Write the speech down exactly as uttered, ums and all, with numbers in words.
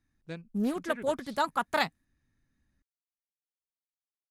மியூட்ல போட்டுட்டு தான் கத்துறேன்.